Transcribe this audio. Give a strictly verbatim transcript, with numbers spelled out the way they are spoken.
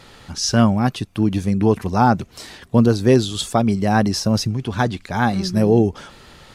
A ação, a atitude vem do outro lado, quando às vezes os familiares são assim muito radicais, uhum. né? Ou